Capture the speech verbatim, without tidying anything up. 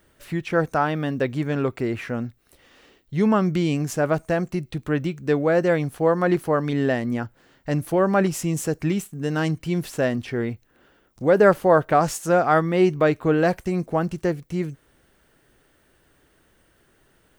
future time and a given location. Human beings have attempted to predict the weather informally for millennia, and formally since at least the nineteenth century. Weather forecasts are made by collecting quantitative